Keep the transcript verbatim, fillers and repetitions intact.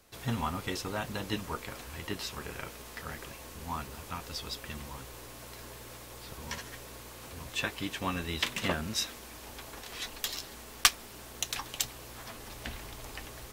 Pin one. Okay, so that, that did work out. I did sort it out correctly. One. I thought this was pin one. So we'll check each one of these pins.